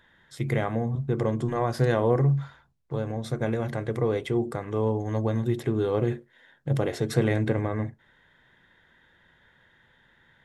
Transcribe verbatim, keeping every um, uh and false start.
Si creamos de pronto una base de ahorro, podemos sacarle bastante provecho buscando unos buenos distribuidores. Me parece excelente, hermano.